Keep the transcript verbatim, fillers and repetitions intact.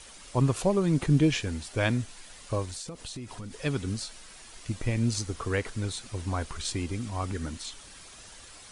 On the following conditions, then, of subsequent evidence depends the correctness of my preceding arguments.